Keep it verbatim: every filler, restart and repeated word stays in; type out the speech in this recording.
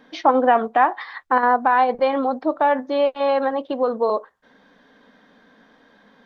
সংগ্রামটা আহ বা এদের মধ্যকার যে মানে কি বলবো